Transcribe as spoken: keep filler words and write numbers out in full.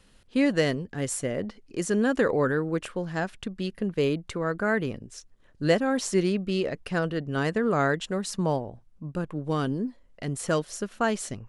Here, then, I said, is another order which will have to be conveyed to our guardians. Let our city be accounted neither large nor small, but one and self-sufficing.